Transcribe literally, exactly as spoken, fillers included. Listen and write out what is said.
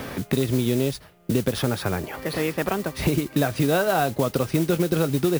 tres millones de personas al año. Que se dice pronto. Sí, la ciudad a cuatrocientos metros de altitud